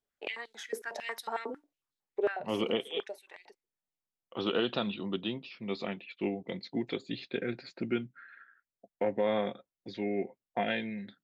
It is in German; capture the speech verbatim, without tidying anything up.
einen Geschwisterteil zu haben? Oder also, ist es gut, dass du der Älteste bist? Also Eltern nicht unbedingt. Ich finde das eigentlich so ganz gut, dass ich der Älteste bin. Aber so ein